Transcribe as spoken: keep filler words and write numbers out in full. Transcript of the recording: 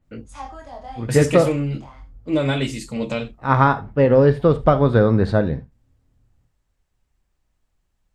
Porque es que es un, un análisis como tal. Ajá, pero estos pagos ¿de dónde salen?